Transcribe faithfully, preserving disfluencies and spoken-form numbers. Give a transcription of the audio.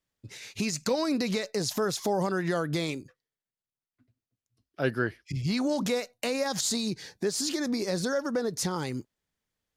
He's going to get his first four hundred yard game. I agree. He will get A F C. This is going to be, has there ever been a time